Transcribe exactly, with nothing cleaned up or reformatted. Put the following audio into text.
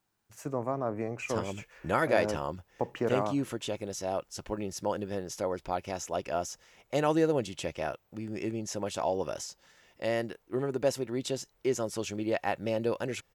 Zdecydowana większość Tom, and our guy Tom, popiera... thank you for checking us out, supporting small independent Star Wars podcasts like us, and all the other ones you check out. We, it means so much to all of us. And remember, the best way to reach us is on social media at Mando underscore.